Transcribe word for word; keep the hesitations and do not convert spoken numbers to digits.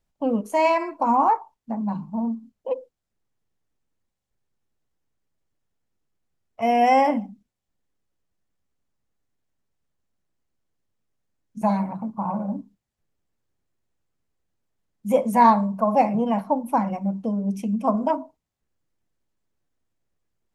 Thử xem có đảm bảo không. Ê, dài là không có đúng. Diện dàng có vẻ như là không phải là một từ chính thống đâu.